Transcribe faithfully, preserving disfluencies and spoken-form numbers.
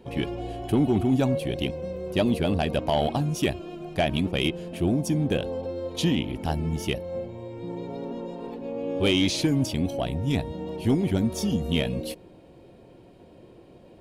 月，中共中央决定将原来的宝安县改名为如今的志丹县。为深情怀念，永远纪念